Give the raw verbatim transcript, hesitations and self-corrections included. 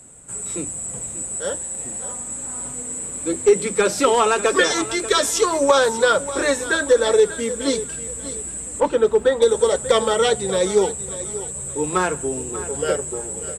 Hein? Donc, éducation, à la mais éducation, wana, président de la République. Ok, ne ko benge le camarade na yo. Omar Bongo. Omar Bongo.